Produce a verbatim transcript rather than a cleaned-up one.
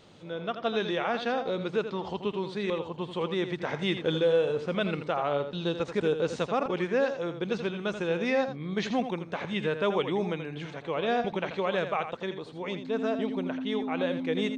نقل اللي عاشها مازالت الخطوط التونسيه والخطوط السعوديه في تحديد الثمن نتاع تذكره السفر، ولذا بالنسبه للمساله هذه مش ممكن تحديدها توا اليوم نجوش نحكيو عليها، ممكن نحكيو عليها بعد تقريبا اسبوعين ثلاثه، يمكن نحكيو على امكانيه